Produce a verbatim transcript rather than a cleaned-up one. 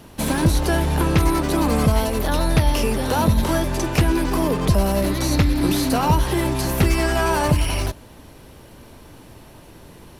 Starting to feel like